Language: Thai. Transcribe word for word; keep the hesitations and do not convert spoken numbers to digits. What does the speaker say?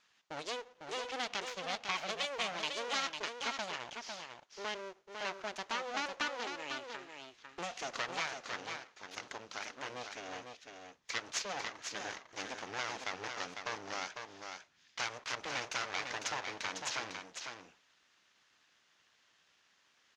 โอ้ยิ่งยิ่งขึ้นมากันชีวิตและยิ่งเร็วและยิ่งยากอีกเข้าไปใหญ่เข้าไปใหญ่มันเราควรจะต้องเริ่มต้นยังไงคะนี่คือความยากความยากของสังคมไทยมันนี่คือความเชื่อความเชื่ออย่างที่ผมเล่าให้ฟังเมื่อตอนต้นว่าการทำพิธีกรรมหลายคนชอบเป็นการชั่ง